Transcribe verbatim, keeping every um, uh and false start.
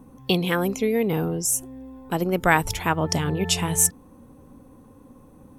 Inhaling through your nose, letting the breath travel down your chest,